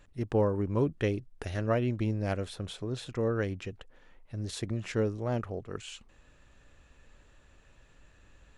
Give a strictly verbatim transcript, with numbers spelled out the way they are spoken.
It bore a remote date, the handwriting being that of some solicitor or agent, and the signature of the landholders.